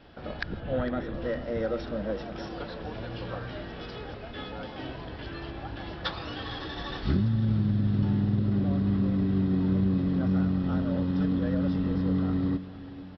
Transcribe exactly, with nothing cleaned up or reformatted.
と思いますので、えー、よろしくお願いします。